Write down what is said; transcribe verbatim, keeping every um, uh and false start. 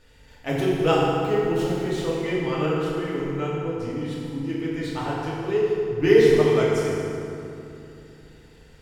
একজন গ্রাহককে পোশাকের সঙ্গে মানানসই অন্যান্য জিনিস খুঁজে পেতে সাহায্য করে বেশ ভালো লাগছে।